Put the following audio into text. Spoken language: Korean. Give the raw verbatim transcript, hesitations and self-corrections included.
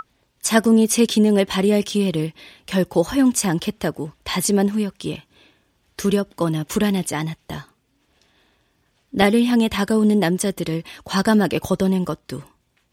자궁이 제 기능을 발휘할 기회를 결코 허용치 않겠다고 다짐한 후였기에 두렵거나 불안하지 않았다. 나를 향해 다가오는 남자들을 과감하게 걷어낸 것도